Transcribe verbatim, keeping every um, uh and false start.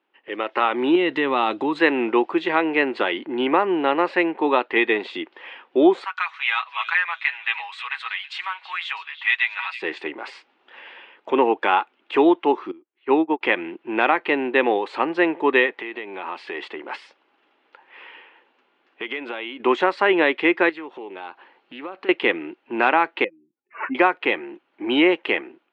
また三重では午前ろくじはん現在にまんななせんこが停電し、大阪府や和歌山県でもそれぞれいちまんこ以上で停電が発生しています。このほか京都府、兵庫県、奈良県でもさんぜんこで停電が発生しています。現在土砂災害警戒情報が岩手県、奈良県、滋賀県、三重県、